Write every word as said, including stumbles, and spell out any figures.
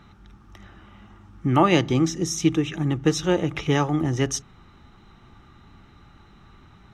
Neuerdings ist sie durch eine bessere Erklärung ersetzt